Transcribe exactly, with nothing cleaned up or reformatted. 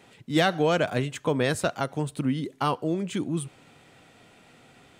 E agora a gente começa a construir aonde os